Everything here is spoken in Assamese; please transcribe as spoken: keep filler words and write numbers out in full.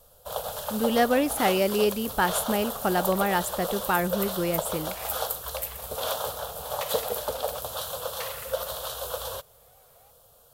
দোলাবাৰী চাৰিআলিয়েদি পাঁচমাইল খলাবমা ৰাস্তাটো পাৰ হৈ গৈ আছিল